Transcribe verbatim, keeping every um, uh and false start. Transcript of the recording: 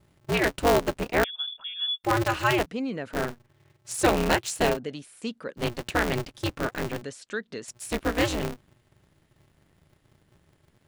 We are told that the airline formed a high opinion of her, so much so that he secretly determined to keep her under the strictest supervision.